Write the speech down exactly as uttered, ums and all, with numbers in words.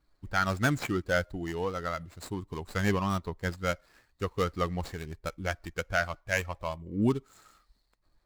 után az nem sült el túl jól, legalábbis a szurkolók szemében, onnantól kezdve gyakorlatilag most lett itt a teljhatalmú úr.